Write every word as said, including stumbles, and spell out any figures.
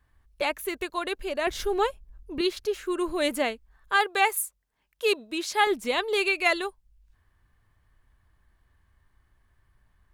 ট্যাক্সিতে করে ফেরার সময় বৃষ্টি শুরু হয়ে যায় আর ব্যাস, কী বিশাল জ্যাম লেগে গেল!